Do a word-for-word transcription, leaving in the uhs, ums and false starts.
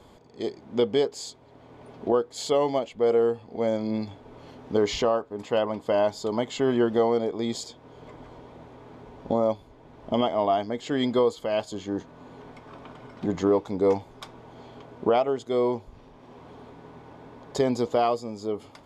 it, the bits work so much better when they're sharp and traveling fast. So make sure you're going at least, well, I'm not gonna lie, make sure you can go as fast as your your drill can go. Routers go tens of thousands of